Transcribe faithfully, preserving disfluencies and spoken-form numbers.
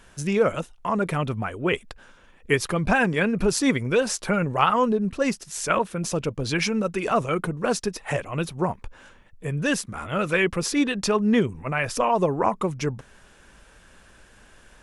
the earth on account of my weight. Its companion, perceiving this, turned round and placed itself in such a position that the other could rest its head on its rump. In this manner they proceeded till noon, when I saw the rock of Gibraltar